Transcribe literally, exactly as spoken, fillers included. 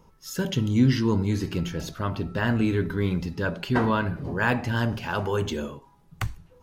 Such unusual music interests prompted bandleader Green to dub Kirwan "Ragtime Cowboy Joe".